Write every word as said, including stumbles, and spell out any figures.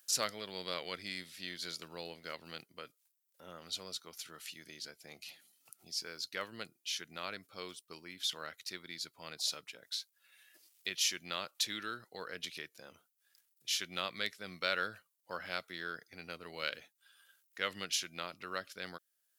talk a little about what he views as the role of government, but um, so let's go through a few of these, I think. He says, government should not impose beliefs or activities upon its subjects. It should not tutor or educate them. It should not make them better or happier in another way. Government should not direct them or